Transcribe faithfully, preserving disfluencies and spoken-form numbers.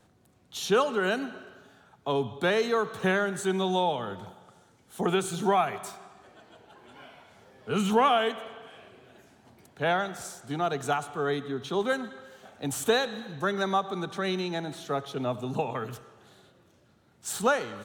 Children, obey your parents in the Lord, for this is right. This is right. Parents, do not exasperate your children. Instead, bring them up in the training and instruction of the Lord. Slaves,